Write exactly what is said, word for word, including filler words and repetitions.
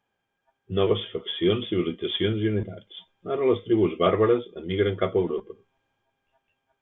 Noves faccions, civilitzacions i unitats. Ara les tribus bàrbares emigren cap a Europa.